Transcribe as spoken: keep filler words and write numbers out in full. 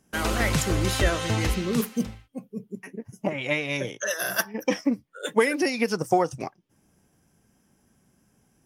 All right, T V show in this movie. hey, hey, hey. Wait until you get to the fourth one.